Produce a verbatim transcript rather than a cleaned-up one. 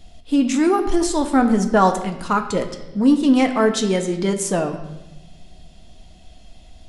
He drew a pistol from his belt and cocked it, winking at Archie as he did so.